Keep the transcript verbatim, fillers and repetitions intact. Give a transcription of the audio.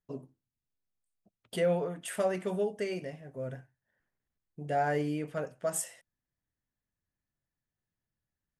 Que eu, eu te falei que eu voltei, né, agora. Daí eu fa- passei.